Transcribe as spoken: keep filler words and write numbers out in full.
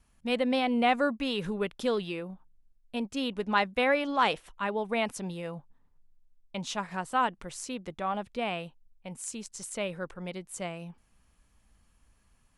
May the man never be who would kill you. Indeed, with my very life I will ransom you." And Shahrazad perceived the dawn of day and ceased to say her permitted say.